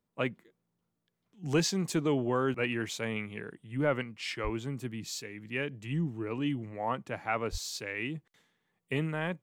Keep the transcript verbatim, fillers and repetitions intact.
like, listen to the word that you're saying here. You haven't chosen to be saved yet. Do you really want to have a say in that?